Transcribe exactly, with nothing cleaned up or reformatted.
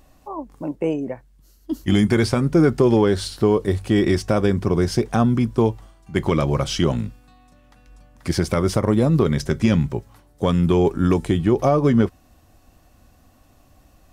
Oh, mentira. Y lo interesante de todo esto es que está dentro de ese ámbito de colaboración que se está desarrollando en este tiempo. Cuando lo que yo hago y me